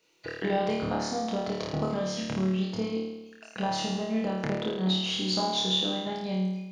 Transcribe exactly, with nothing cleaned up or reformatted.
Leur décroissance doit être progressive pour éviter la survenue d'un plateau d'insuffisance sur une anémie.